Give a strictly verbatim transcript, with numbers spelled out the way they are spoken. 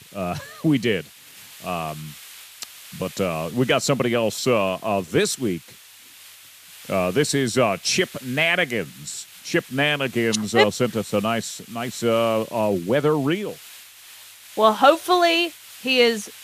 Uh, we did. Um, but uh, we got somebody else uh, uh, this week. Uh, this is uh, Chip Nanigans. Chip Nanigans uh, sent us a nice, nice uh, uh, weather reel. Well, hopefully he is